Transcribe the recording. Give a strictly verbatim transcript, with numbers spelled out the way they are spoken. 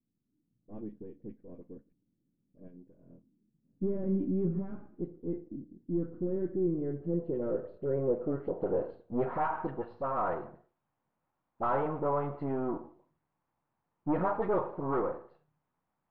obviously it takes a lot of work. And uh, yeah, you have it, it, your clarity and your intention are extremely crucial to this. You have to decide, I am going to, you have to go through it.